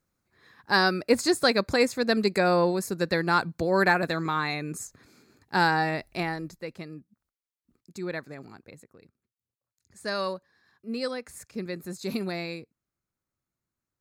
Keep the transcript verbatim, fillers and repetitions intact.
Um, it's just like a place for them to go so that they're not bored out of their minds, uh, and they can do whatever they want, basically. So Neelix convinces Janeway